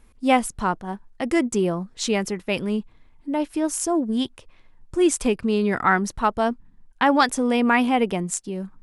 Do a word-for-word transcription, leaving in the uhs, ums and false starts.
Yes, Papa, a good deal, she answered faintly, and I feel so weak. Please take me in your arms, Papa. I want to lay my head against you.